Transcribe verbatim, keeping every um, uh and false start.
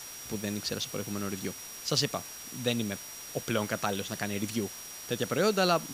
που δεν ήξερα στο προηγούμενο review. Σας είπα, δεν είμαι ο πλέον κατάλληλος να κάνει review τέτοια προϊόντα, αλλά